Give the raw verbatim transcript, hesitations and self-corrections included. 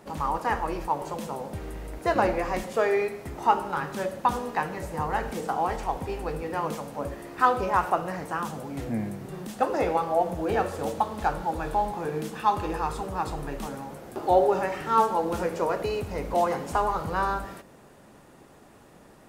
同埋我真係可以放鬆到。即係例如係最困難、最繃緊嘅時候咧，其實我喺床邊永遠都有個重背，敲幾下瞓咧係爭好遠。咁、嗯、譬如話我妹有時好繃緊，我咪幫佢敲幾下、鬆下送俾佢咯。我會去敲，我會去做一啲譬如個人修行啦。